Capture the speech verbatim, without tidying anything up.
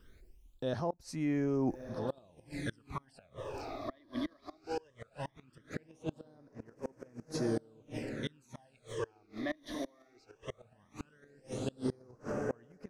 It helps you grow as a person, right? When you're humble and you're open to criticism and you're open to insight from mentors or people who are better than you, or you can